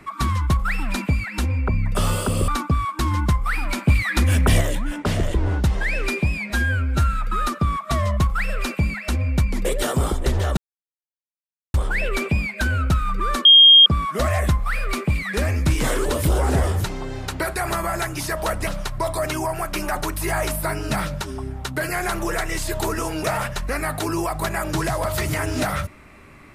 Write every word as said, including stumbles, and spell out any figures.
Isanga Benya nangula nishikulunga Na nakuluwa kwa nangula wa finyanga